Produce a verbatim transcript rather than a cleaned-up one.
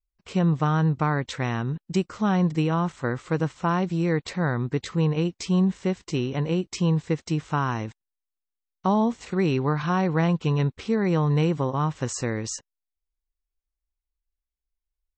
Kim von Bartram, declined the offer for the five-year term between eighteen fifty and eighteen fifty-five. All three were high-ranking imperial naval officers.